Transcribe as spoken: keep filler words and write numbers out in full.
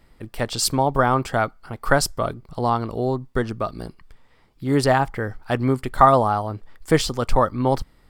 I'd catch a small brown trout on a crest bug along an old bridge abutment. Years after, I'd moved to Carlisle and fished the Letort multiple